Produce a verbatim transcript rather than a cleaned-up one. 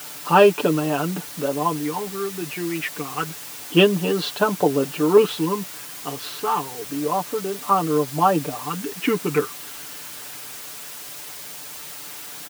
I command that on the altar of the Jewish God, in his temple at Jerusalem, a sow be offered in honor of my god, Jupiter.